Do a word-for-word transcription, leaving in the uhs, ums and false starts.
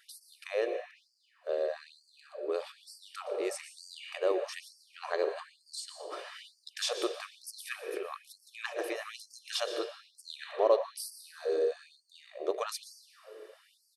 كان آه وترابيزي كده وشايف كل حاجه بتحصل. التشتت في الوقت اللي احنا فيه دلوقتي، التشتت مرض آه بكل اسباب.